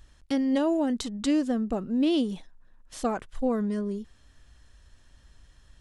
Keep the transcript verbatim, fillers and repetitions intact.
and no one to do them but me, thought poor Milly.